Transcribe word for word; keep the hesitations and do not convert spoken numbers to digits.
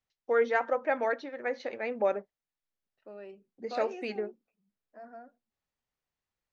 forjar a própria morte e ele vai, vai embora. Foi. Deixar Foi o filho. Aham.